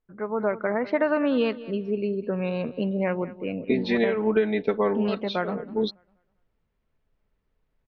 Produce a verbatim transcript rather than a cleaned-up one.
ড্রপও দরকার হয়, সেটা তুমি ইজিলি তুমি ইঞ্জিনিয়ার উড দিয়ে উডের ইঞ্জিনিয়ার উডে নিতে পারবো, নিতে আচ্ছা পারো। বুঝ